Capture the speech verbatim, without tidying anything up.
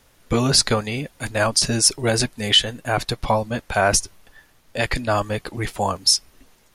Berlusconi announced his resignation after Parliament passed economic reforms.